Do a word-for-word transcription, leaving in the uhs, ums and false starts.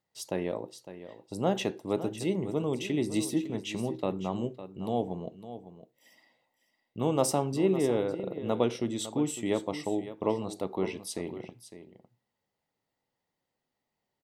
стояла. Значит, в этот день вы научились действительно чему-то одному новому. Ну, на самом деле, на большую дискуссию я пошел ровно с такой же целью.